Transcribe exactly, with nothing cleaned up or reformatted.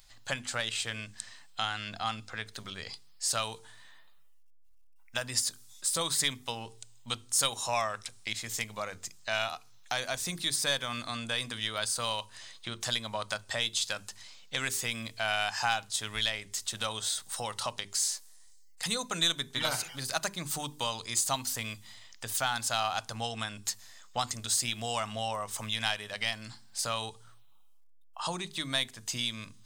penetration and unpredictability. So that is so simple but so hard if you think about it. Uh, I, I think you said on, on the interview I saw you telling about that page that everything uh, had to relate to those four topics. Can you open a little bit, because, yeah. because attacking football is something the fans are at the moment wanting to see more and more from United again. So how did you make the team